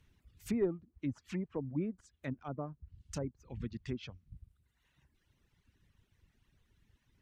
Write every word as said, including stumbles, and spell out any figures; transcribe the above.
field is free from weeds and other types of vegetation.